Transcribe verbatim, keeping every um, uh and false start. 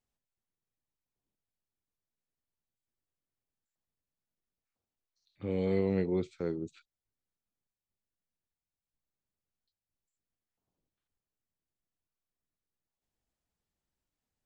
Oh, me gusta, me gusta.